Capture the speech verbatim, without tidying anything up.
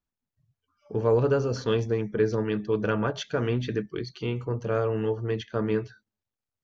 O valor das ações da empresa aumentou dramaticamente depois que encontraram um novo medicamento.